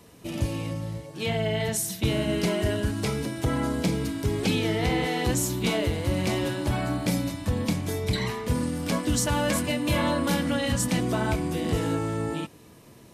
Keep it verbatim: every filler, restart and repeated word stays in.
Jest wiel, jest fiel. Tú sabes que mi alma no es de papel.